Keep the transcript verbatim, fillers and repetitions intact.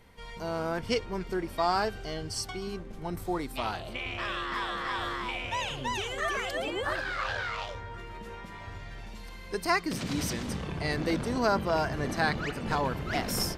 Uh, hit one thirty-five and speed one forty-five. The attack is decent, and they do have uh, an attack with the power of S.